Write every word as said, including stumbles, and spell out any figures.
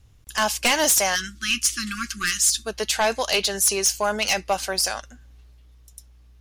Afghanistan lay to the northwest, with the tribal agencies forming a buffer zone.